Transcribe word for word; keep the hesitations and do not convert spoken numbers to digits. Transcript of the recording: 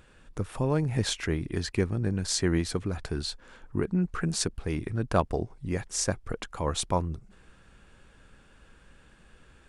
The following history is given in a series of letters, written principally in a double yet separate correspondence.